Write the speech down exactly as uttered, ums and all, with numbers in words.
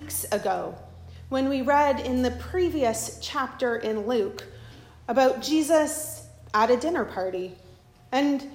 weeks ago when we read in the previous chapter in Luke about Jesus at a dinner party. And